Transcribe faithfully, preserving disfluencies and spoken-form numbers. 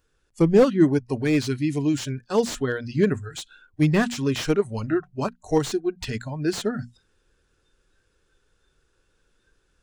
Familiar with the ways of evolution elsewhere in the universe, we naturally should have wondered what course it would take on this Earth.